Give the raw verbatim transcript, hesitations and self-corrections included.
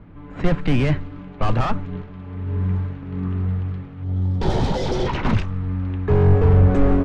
ಸೇಫ್ಟಿಗೆ. Radha,